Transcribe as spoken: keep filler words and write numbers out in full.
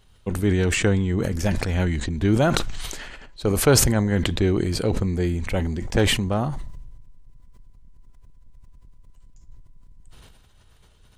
video showing you exactly how you can do that. So the first thing I'm going to do is open the Dragon dictation bar.